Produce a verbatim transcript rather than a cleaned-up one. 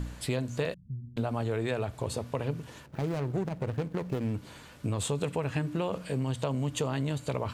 siente la mayoría de las cosas. Por ejemplo, hay alguna, por ejemplo, que nosotros, por ejemplo, hemos estado muchos años trabajando